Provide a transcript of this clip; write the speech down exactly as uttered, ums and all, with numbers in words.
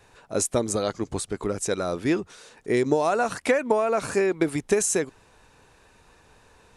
אז סתם זרקנו פה ספקולציה לאוויר. מועלך, כן, מועלך בויטסה.